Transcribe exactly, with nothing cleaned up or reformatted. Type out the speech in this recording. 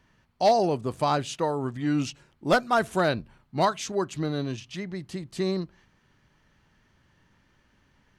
All of the five-star reviews let my friend Mark Schwartzman and his G B T team